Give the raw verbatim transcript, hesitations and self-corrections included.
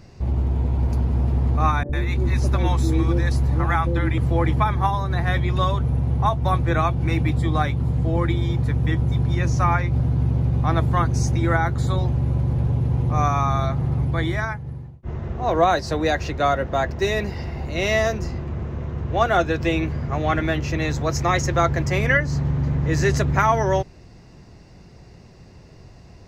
Uh, it, it's the most smoothest, around thirty, forty. If I'm hauling a heavy load, I'll bump it up maybe to like forty to fifty P S I on the front steer axle. Uh, but yeah. All right, so we actually got it backed in. And one other thing I want to mention is what's nice about containers is it's a power